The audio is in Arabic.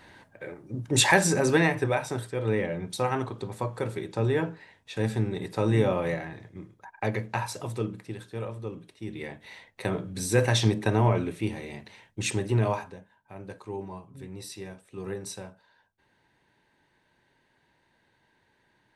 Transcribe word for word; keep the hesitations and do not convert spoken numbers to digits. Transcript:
مش حاسس اسبانيا هتبقى احسن اختيار ليا يعني. بصراحه انا كنت بفكر في ايطاليا. شايف ان ايطاليا يعني حاجه احسن، افضل بكتير، اختيار افضل بكتير يعني. كم- بالذات عشان التنوع اللي فيها يعني. مش مدينه واحده، عندك روما، فينيسيا، فلورنسا.